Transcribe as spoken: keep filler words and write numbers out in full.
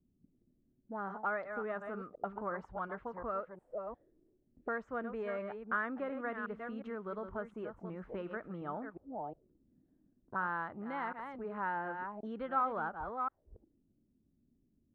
Wow. All right, so we have some, of course, wonderful quotes. First one being, I'm getting ready to feed your little pussy its new favorite meal. Uh, next, we have, eat it all up.